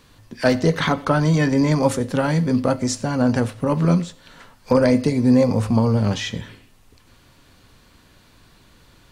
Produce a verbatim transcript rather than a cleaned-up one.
I take Haqqaniya, the name of a tribe in Pakistan, and have problems, or I take the name of Mawlana Sheikh.